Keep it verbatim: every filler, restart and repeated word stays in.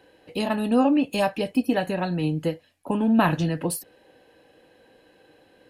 Erano enormi e appiattiti lateralmente, con un margine posteriore